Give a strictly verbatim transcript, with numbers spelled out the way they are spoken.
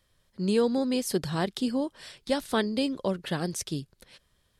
नियमों में सुधार की हो या फंडिंग और ग्रांट्स की,